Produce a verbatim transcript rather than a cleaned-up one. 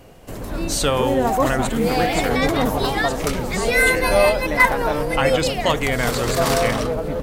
So when I was doing the research, I just plug in as I was talking.